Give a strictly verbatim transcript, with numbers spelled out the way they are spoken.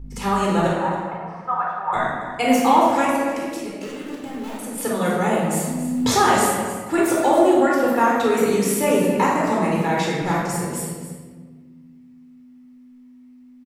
Italian leather and so much more. And it's all priced at fifty to eighty percent less than similar brands. Plus, Quince only works with factories that use safe, ethical manufacturing practices.